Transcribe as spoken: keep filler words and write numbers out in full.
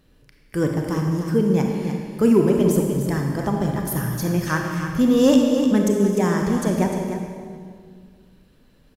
เกิดอาการนี้ขึ้นเนี่ยก็อยู่ไม่เป็นสุขเหมือนกันก็ต้องไปรักษาใช่ไหมคะทีนี้มันจะมียาที่จะยัด